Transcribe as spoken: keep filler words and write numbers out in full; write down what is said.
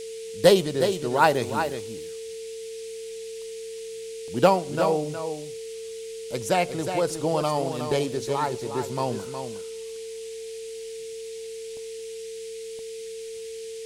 David is David the writer, is the writer here. here. We don't we know, don't know exactly, exactly what's going, what's on, going on in David's, in David's life at this moment. This moment.